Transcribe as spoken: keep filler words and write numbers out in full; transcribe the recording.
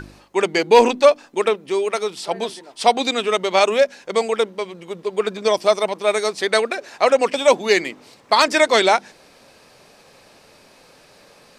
गोटे व्यवहृत गोटे जो गोटा सब सबुदिन जो व्यवहार हुए और गोटे गोटे जिन रथयात्रा पत्र से गोटे गोटे मोटे जो हुए नहीं पाँच कहला